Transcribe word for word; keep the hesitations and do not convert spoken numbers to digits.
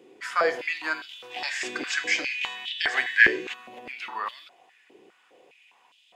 five million of consumption every day in the world.